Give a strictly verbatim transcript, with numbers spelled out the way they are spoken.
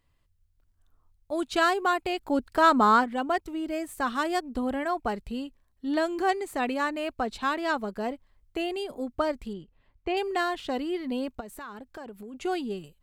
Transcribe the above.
ઊંચાઈ માટે કૂદકામાં, રમતવીરે સહાયક ધોરણો પરથી લંઘન સળિયાને પછાડ્યા વગર તેની ઉપરથી તેમના શરીરને પસાર કરવું જોઈએ.